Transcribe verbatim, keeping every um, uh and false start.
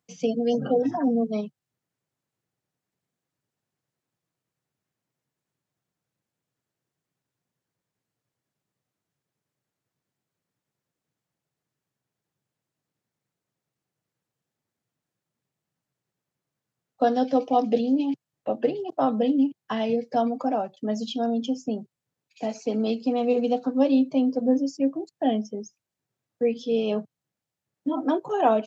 se reinventando, né? Quando eu tô pobrinha, pobrinha, pobrinha, aí eu tomo corote. Mas ultimamente, assim, tá sendo meio que minha bebida favorita em todas as circunstâncias. Porque eu. Não, não corote,